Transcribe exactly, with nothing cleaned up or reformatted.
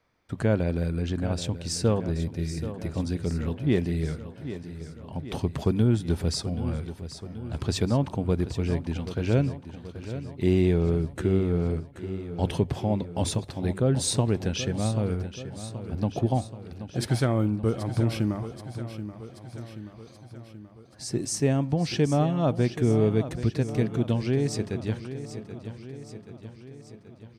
En tout cas, la, la, la génération qui sort des, des, des grandes écoles aujourd'hui, elle est euh, entrepreneuse de façon euh, impressionnante, qu'on voit des projets avec des gens très jeunes, et euh, que euh, entreprendre en sortant d'école semble être un schéma euh, maintenant courant. Est-ce que c'est un, une, un bon schéma ? C'est, c'est un bon schéma avec, euh, avec peut-être quelques dangers, c'est-à-dire que...